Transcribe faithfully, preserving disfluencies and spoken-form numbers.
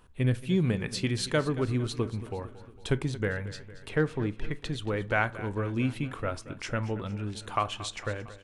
In a few minutes he discovered what he was looking for, took his bearings, carefully picked his way back over a leafy crust that trembled under his cautious tread.